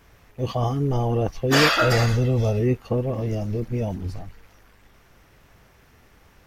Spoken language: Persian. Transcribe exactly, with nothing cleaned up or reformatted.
می خواهند مهارت های آینده را برای کار آینده بیاموزند.